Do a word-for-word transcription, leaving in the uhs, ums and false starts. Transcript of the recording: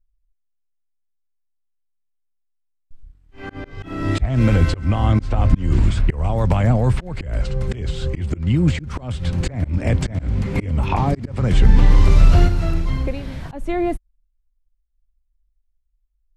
ten minutes of non-stop news. Your hour-by-hour forecast. This is the news you trust ten at ten in high definition. Good evening. A serious